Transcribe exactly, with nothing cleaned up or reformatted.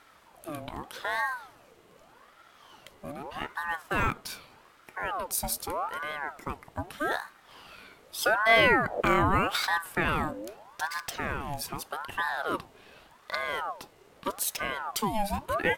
Okay. Any paper of that? Coordinate system inapplicable. So now our Sheffield digitize has been created, and it's time to use it.